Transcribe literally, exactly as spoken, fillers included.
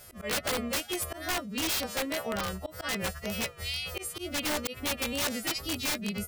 बड़े परिंदे किस तरह वी शक्ल में उड़ान को कायम रखते हैं। इसकी वीडियो देखने के लिए विजिट कीजिए बीबीसी